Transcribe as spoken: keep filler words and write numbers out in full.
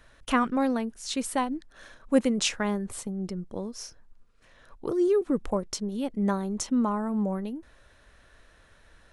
Count more lengths, she said, with entrancing dimples. Will you report to me at nine tomorrow morning?